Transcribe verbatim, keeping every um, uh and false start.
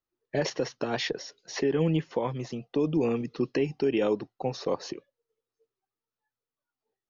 Estas taxas serão uniformes em todo o âmbito territorial do consórcio.